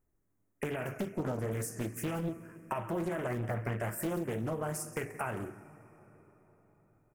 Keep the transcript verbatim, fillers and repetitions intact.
El artículo de descripción apoya la interpretación de Novas et al.